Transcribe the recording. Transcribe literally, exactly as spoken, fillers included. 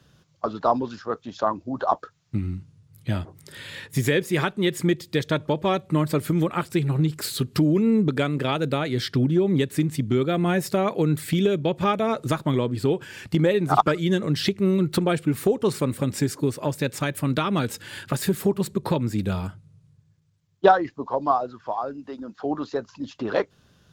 Also da muss ich wirklich sagen, Hut ab. Mhm. Ja. Sie selbst, Sie hatten jetzt mit der Stadt Boppard neunzehnhundertfünfundachtzig noch nichts zu tun, begannen gerade da Ihr Studium. Jetzt sind Sie Bürgermeister und viele Bopparder, sagt man glaube ich so, die melden sich ja. bei Ihnen und schicken zum Beispiel Fotos von Franziskus aus der Zeit von damals. Was für Fotos bekommen Sie da? Ja, ich bekomme also vor allen Dingen Fotos jetzt nicht direkt,